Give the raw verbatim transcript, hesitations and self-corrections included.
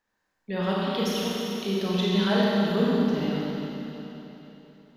Leur application est en général volontaire.